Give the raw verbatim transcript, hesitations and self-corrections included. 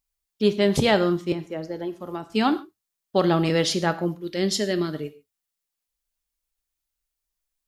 Licenciado en Ciencias de la Información por la Universidad Complutense de Madrid.